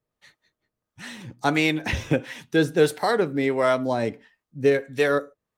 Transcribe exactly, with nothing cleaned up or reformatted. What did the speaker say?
I mean, there's there's part of me where I'm like, there there